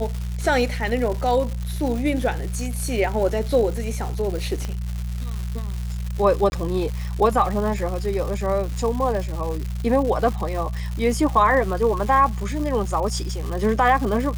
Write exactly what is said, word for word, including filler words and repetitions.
像一台那种高速运转的机器，然后我在做我自己想做的事情。我我同意。我早上的时候，就有的时候周末的时候，因为我的朋友，尤其华人嘛，就我们大家不是那种早起型的，就是大家可能是